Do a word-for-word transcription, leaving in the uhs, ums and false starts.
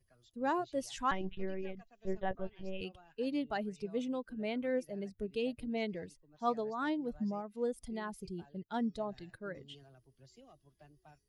Throughout this trying period, Sir Douglas Haig, aided by his divisional commanders and his brigade commanders, held the line with marvelous tenacity and undaunted courage.